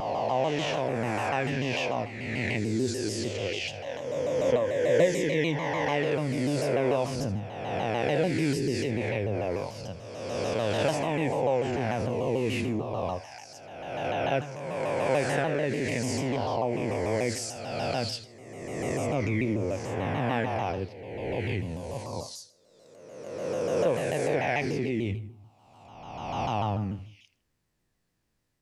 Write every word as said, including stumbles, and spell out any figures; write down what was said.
I don't use this inhaler very often. That's only for to have a low issue of. I can't let you can see how it works. That's not real. My private opinion, of course. So, actually, um,